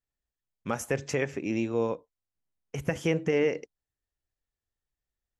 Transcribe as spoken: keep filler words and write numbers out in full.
MasterChef y digo, esta gente